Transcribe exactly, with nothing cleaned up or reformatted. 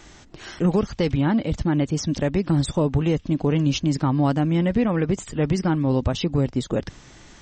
როგორ ხდებიან ერთმანეთის მტრები განსხვავებული ეთნიკური ნიშნის გამო ადამიანები, რომლებიც წლების განმავლობაში გვერდისგვერდ